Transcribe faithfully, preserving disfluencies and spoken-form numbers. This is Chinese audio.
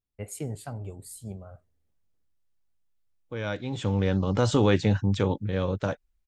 线上游戏吗？会啊，英雄联盟，但是我已经很久没有打